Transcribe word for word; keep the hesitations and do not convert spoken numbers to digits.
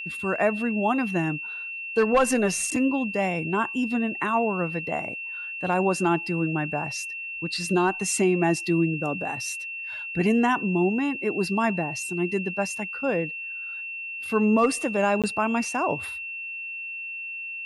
for every one of them. There wasn't a single day, not even an hour of a day, that I was not doing my best, which is not the same as doing the best. But in that moment, it was my best, and I did the best I could. For most of it, I was by myself.